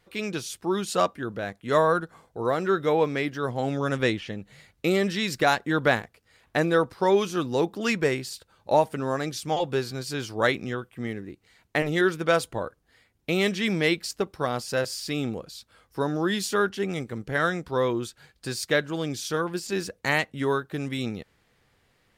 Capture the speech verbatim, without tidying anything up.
Looking to spruce up your backyard or undergo a major home renovation, Angie's got your back. And their pros are locally based, often running small businesses right in your community. And here's the best part. Angie makes the process seamless. From researching and comparing pros to scheduling services at your convenience.